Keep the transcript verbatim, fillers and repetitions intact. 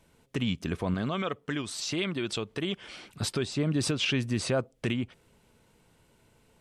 три. Телефонный номер плюс семь девятьсот три сто семьдесят шестьдесят три